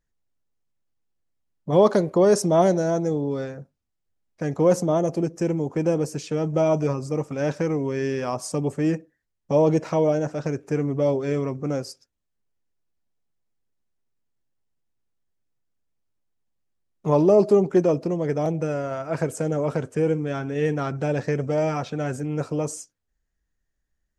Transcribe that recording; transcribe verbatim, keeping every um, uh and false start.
ما هو كان كويس معانا يعني، وكان كويس معانا طول الترم وكده، بس الشباب بقى قعدوا يهزروا في الاخر ويعصبوا فيه، فهو جه اتحول علينا في اخر الترم بقى وايه، وربنا يستر. والله قلت لهم كده، قلت لهم يا جدعان ده اخر سنه واخر ترم، يعني ايه نعدي على خير بقى عشان عايزين نخلص.